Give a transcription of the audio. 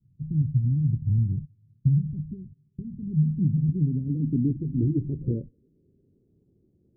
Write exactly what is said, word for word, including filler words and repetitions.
अपनी निशानियां दिखाएंगे, यहाँ तक कि उनके लिए बिल्कुल वाज़ेह हो जाएगा कि बेशक यही हक है।